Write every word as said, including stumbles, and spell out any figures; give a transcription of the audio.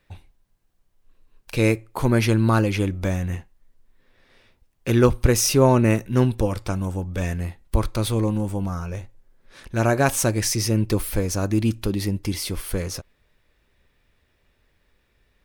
che come c'è il male c'è il bene, e l'oppressione non porta nuovo bene, porta solo nuovo male. La ragazza che si sente offesa ha diritto di sentirsi offesa.